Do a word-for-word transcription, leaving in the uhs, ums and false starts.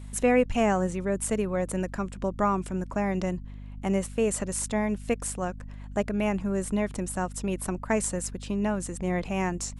was very pale as he rode citywards in the comfortable brougham from the Clarendon, and his face had a stern, fixed look, like a man who has nerved himself to meet some crisis which he knows is near at hand.